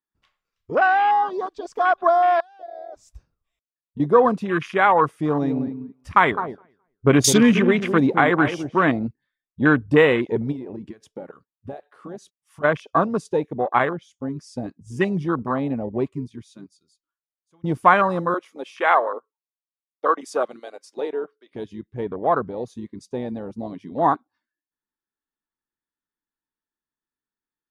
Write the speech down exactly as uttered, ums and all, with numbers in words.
Oh, you just got blessed. You go into your shower feeling tired, but as soon as you reach for the Irish Spring, your day immediately gets better. That crisp, fresh, unmistakable Irish Spring scent zings your brain and awakens your senses. So when you finally emerge from the shower, thirty-seven minutes later, because you pay the water bill so you can stay in there as long as you want,